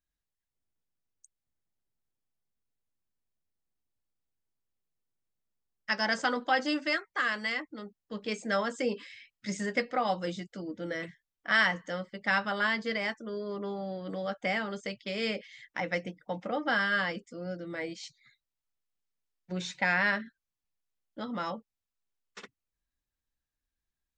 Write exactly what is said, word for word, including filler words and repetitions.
Agora só não pode inventar, né? Não- porque senão, assim, precisa ter provas de tudo, né? Ah, então eu ficava lá direto no, no, no hotel, não sei o quê. Aí vai ter que comprovar e tudo, mas buscar, normal.